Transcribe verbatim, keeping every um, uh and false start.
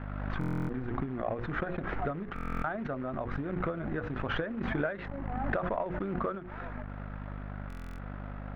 diese Kühlung auszuschalten, damit wir gemeinsam dann auch sehen können, erst ein Verständnis vielleicht dafür aufbringen können,